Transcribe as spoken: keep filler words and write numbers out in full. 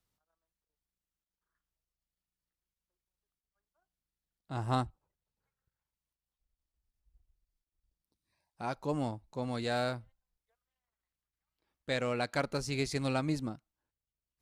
Ajá. Ah, ¿cómo? ¿Cómo ya? Pero la carta sigue siendo la misma.